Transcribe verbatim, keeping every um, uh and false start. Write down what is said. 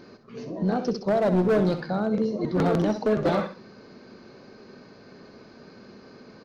natwe twarabibonye kandi duhamya ko da